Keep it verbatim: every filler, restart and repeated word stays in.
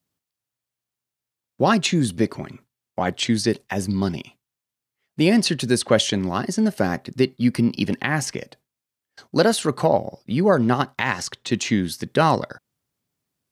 Why choose Bitcoin? Why choose it as money? The answer to this question lies in the fact that you can even ask it. Let us recall, you are not asked to choose the dollar.